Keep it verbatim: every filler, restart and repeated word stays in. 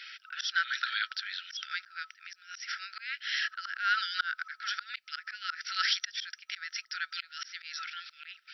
Známenkový optimizmus. Známenkový optimizmus asi funguje, ale áno, ona akože veľmi plakala a chcela chytať všetky tie veci, ktoré boli vlastne v jej zornom poli.